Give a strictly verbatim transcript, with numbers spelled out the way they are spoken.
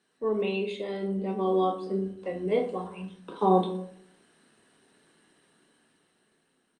formation develops in the midline called